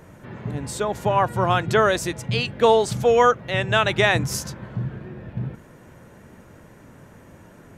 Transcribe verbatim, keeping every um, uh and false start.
And so far for Honduras, it's eight goals for and none against.